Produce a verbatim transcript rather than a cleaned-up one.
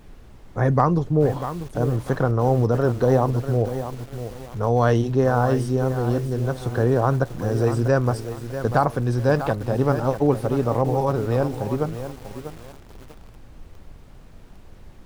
هيبقى عنده طموح. فاهم الفكرة؟ ان هو مدرب جاي عنده طموح، ان هو هيجي عايز يعمل يبني لنفسه كارير. عندك زي زيدان مثلا، انت تعرف ان زيدان كان تقريبا اول فريق دربه هو الريال تقريبا.